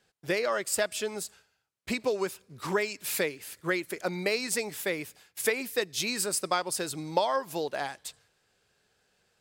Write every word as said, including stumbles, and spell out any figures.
They are exceptions. People with great faith, great faith, amazing faith, faith that Jesus, the Bible says, marveled at.